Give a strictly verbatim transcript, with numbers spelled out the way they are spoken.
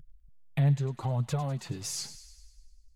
endocarditis,